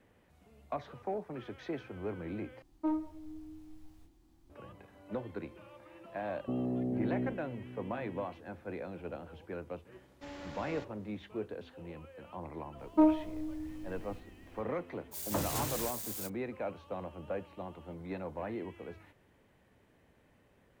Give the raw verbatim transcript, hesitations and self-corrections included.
Als gevolg van het succes van Hoor My Lied. Nog drie. Uh, die lekker ding vir my was en vir die ouens wat daar gespeel het was, baie van die skote is geneem in ander lande oor see. En dit was verruklik om in 'n ander land soos in Amerika te staan of in Duitsland of in Wene of waar jy ook al is.